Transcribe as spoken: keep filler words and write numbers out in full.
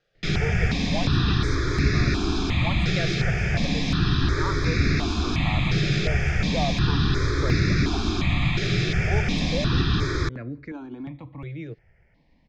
Once again, not really una búsqueda de elementos prohibidos.